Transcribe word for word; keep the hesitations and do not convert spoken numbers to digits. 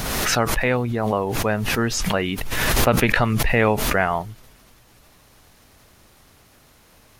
eggs are pale yellow when first laid, but become pale brown.